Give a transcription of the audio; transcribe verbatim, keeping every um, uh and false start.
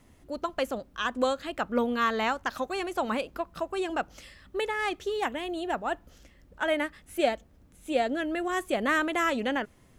กูต้องไปส่งอาร์ตเวิร์กให้กับโรงงานแล้วแต่เขาก็ยังไม่ส่งมาให้ก็เขาก็ยังแบบไม่ได้พี่อยากได้นี้แบบว่าอะไรนะเสียเสียเงินไม่ว่าเสียหน้าไม่ได้อยู่นั่นน่ะ